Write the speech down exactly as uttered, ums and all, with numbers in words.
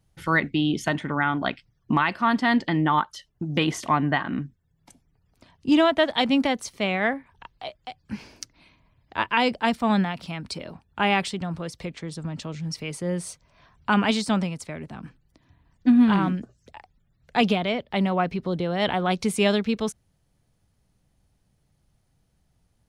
for it be centered around like my content and not based on them. You know what? That, I think that's fair. I, I, I fall in that camp too. I actually don't post pictures of my children's faces. Um, I just don't think it's fair to them. Mm-hmm. Um, I get it. I know why people do it. I like to see other people's